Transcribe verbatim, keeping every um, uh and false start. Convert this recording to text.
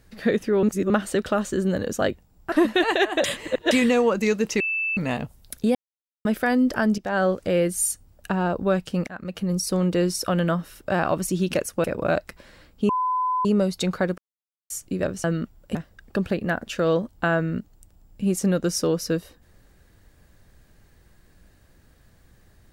go through all these massive classes, and then it was like... Do you know what the other two are now? Yeah. My friend Andy Bell is uh, working at Mackinnon Saunders on and off. Uh, obviously, he gets work at work. He's the most incredible you've ever seen. Um, yeah, complete natural. Um, he's another source of